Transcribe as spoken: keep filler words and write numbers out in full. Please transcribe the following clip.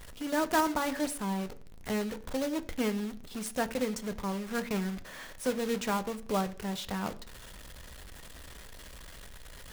He knelt down by her side, and, pulling a pin, he stuck it into the palm of her hand so that a drop of blood gushed out.